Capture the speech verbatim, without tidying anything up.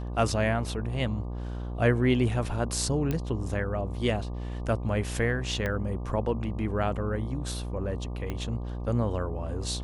as I answered him, I really have had so little thereof yet, that my fair share may probably be rather a useful education than otherwise.